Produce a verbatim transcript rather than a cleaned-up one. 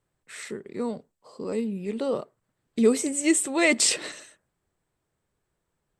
使用和娱乐，游戏机 Switch。